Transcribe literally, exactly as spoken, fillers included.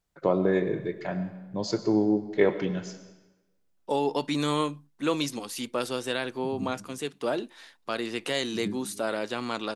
actual de, de Kanye. No sé tú qué opinas. O, opino lo mismo, si pasó a ser algo Ujú, más conceptual, parece que a él le ujú, gustará llamarla